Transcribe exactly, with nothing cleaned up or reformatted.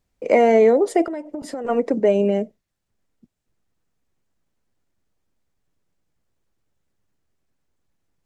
É, eu não sei como é que funciona muito bem, né?